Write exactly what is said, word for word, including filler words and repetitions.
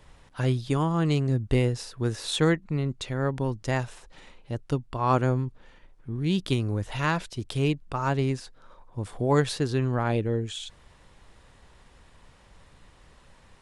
a yawning abyss with certain and terrible death at the bottom, reeking with half-decayed bodies of horses and riders.